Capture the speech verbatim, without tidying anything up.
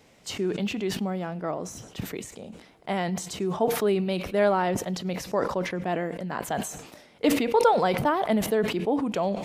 to introduce more young girls to free skiing and to hopefully make their lives and to make sport culture better in that sense. If people don't like that, and if there are people who don't